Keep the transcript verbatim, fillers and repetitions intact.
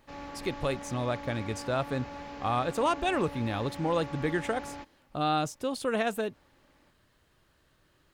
skid plates and all that kind of good stuff. And uh, it's a lot better looking now. It looks more like the bigger trucks. Uh, still sort of has that